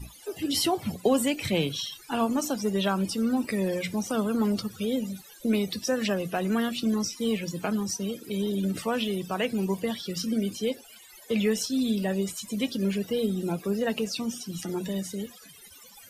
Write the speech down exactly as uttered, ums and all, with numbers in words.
Impulsion pour oser créer. Alors moi, ça faisait déjà un petit moment que je pensais à ouvrir mon entreprise, mais toute seule, j'avais pas les moyens financiers, je n'osais pas me lancer. Et une fois, j'ai parlé avec mon beau-père qui est aussi du métier, et lui aussi, il avait cette idée qui me jetait, et il m'a posé la question si ça m'intéressait.